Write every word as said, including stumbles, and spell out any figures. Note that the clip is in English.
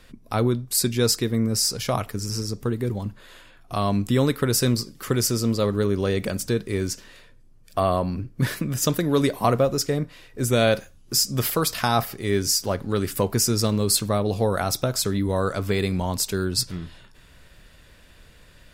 I would suggest giving this a shot because this is a pretty good one. Um, the only criticisms criticisms I would really lay against it is um, something really odd about this game is that the first half is like really focuses on those survival horror aspects, or you are evading monsters. Mm.